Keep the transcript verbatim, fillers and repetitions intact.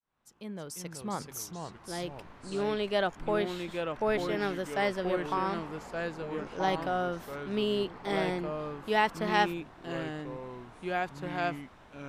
in those six, in those months. six months. Like you like, only get a, por only get a portion, portion of the size of your palm, of the size of your palm, like of meat, and like of you have to have and you have to have